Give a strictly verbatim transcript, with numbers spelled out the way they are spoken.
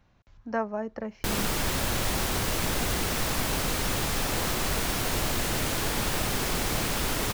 давай трофим